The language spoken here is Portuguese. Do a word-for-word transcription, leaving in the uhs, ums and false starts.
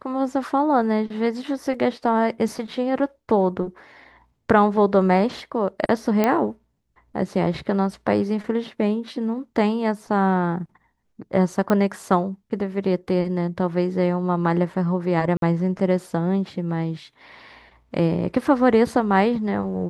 como você falou, né? Às vezes você gastar esse dinheiro todo para um voo doméstico é surreal. Assim, acho que o nosso país, infelizmente, não tem essa, essa conexão que deveria ter, né? Talvez aí uma malha ferroviária mais interessante, mais, é, que favoreça mais, né, o